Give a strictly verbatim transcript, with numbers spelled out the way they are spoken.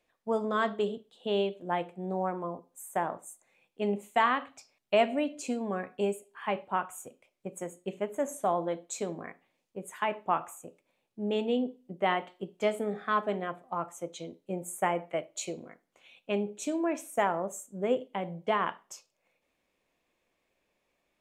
will not behave like normal cells. In fact, every tumor is hypoxic. It's a, if it's a solid tumor, it's hypoxic, meaning that it doesn't have enough oxygen inside that tumor. And tumor cells, they adapt